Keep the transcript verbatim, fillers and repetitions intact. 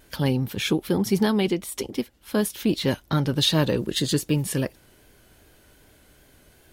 claim for short films, he's now made a distinctive first feature, Under the Shadow, which has just been selected